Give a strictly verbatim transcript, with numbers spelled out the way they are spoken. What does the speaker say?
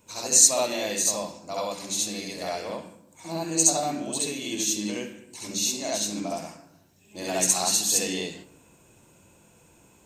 가데스바네아에서 나와 당신에게 대하여 하나님의 사람 모세에게 이르신 일을 당신이 아시는 바라. 내 나이 사십 세에